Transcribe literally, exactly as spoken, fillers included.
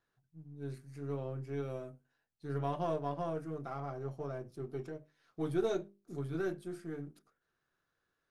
嗯这这种这个就是王浩王浩这种打法，就后来就被这，我觉得我觉得就是